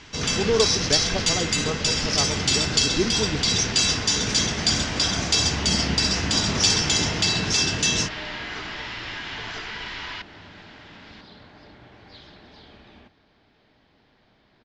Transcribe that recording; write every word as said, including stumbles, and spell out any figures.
কোনো রকম ব্যাখ্যা ছাড়াই বিমান সংস্থাটা আমার বিমান থেকে দেরি করে দিচ্ছে।